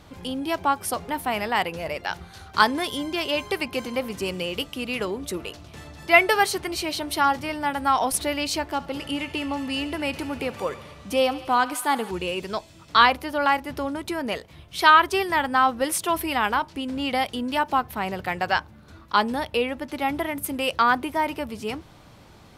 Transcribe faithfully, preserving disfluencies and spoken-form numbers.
India Pak സ്വപ്ന final അരങ്ങേറിയത്. അന്ന് India എട്ട് വിക്കറ്റിന്റെ വിജയം നേടി കിരീടവും ചൂടി. രണ്ടു വർഷത്തിനു ശേഷം ഷാർജയിൽ നടന്ന ഓസ്ട്രേലേഷ്യ കപ്പിൽ ഇരു ടീമും വീണ്ടും ഏറ്റുമുട്ടിയപ്പോൾ ജയം പാകിസ്ഥാന് കൂടിയായിരുന്നു. ആയിരത്തി തൊള്ളായിരത്തി തൊണ്ണൂറ്റിയൊന്നിൽ ഷാർജയിൽ നടന്ന വിൽസ് ട്രോഫിയിലാണ് പിന്നീട് ഇന്ത്യ പാക് ഫൈനൽ കണ്ടത്. അന്ന് എഴുപത്തിരണ്ട് റൺസിന്റെ ആധികാരിക വിജയം